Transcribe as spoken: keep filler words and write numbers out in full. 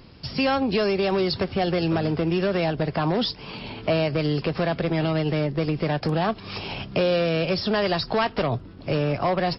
Yo diría muy especial del Malentendido de Albert Camus, eh, del que fuera Premio Nobel de, de Literatura. Eh, es una de las cuatro eh, obras